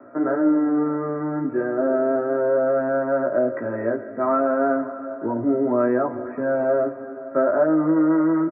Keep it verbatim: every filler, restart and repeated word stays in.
من جاءك يسعى وهو يخشى فأنت